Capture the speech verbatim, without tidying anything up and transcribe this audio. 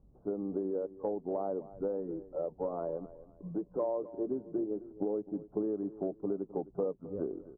in the uh, cold light of day, uh, Brian, because it is being exploited clearly for political purposes.